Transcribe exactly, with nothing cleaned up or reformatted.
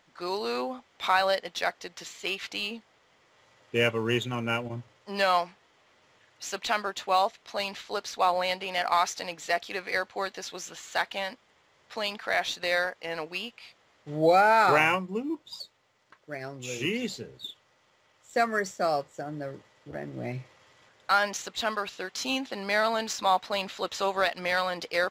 Gulu, pilot ejected to safety. Do you have a reason on that one? No. September twelfth, plane flips while landing at Austin Executive Airport. This was the second plane crash there in a week. Wow. Ground loops? Ground loops. Jesus. Somersaults on the runway. On September thirteenth in Maryland, small plane flips over at Maryland Airport.